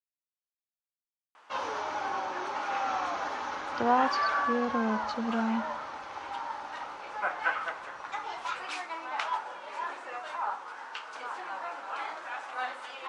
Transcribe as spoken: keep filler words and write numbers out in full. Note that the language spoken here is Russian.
двадцать первое октября.